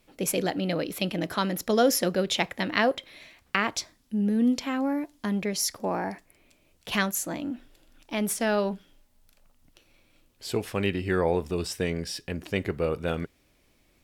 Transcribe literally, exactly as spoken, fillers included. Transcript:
They say, let me know what you think in the comments below, so go check them out at moontower underscore counseling. And so... So funny to hear all of those things and think about them.